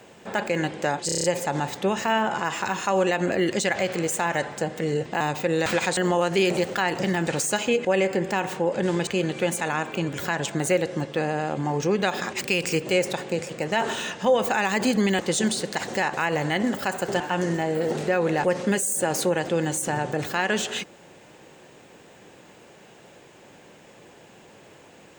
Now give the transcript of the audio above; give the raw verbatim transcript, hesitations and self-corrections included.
كانت جلسة مفتوحة حول الإجراءات اللي صارت في في الحجر المواضيع اللي قال إنها مدير الصحي، ولكن تعرفوا إنه مشكلة التوانسة العارقين بالخارج ما زالت موجودة. حكيت لي تيست وحكيت لي كذا، هو في العديد من التجمش تحكى علنا خاصة أمن الدولة وتمس صورة تونس بالخارج.